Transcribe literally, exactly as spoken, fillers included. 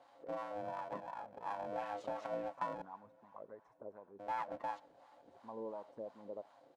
Nämä musta niinku aika itsestäänselvyys. Mä luulen, että se, että minkä